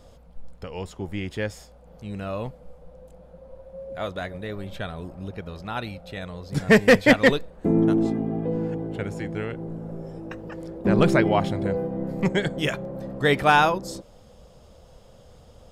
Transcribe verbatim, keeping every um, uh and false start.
The old school V H S. You know. That was back in the day when you're trying to look at those naughty channels. You know what I mean? Trying to look. Trying to, try to see through it. That looks like Washington. Yeah. Gray clouds.